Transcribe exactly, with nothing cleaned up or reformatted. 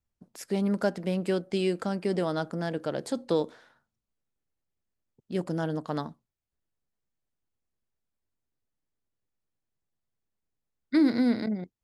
机に向かって勉強っていう環境ではなくなるから、ちょっと良くなるのかな。うんうんうん。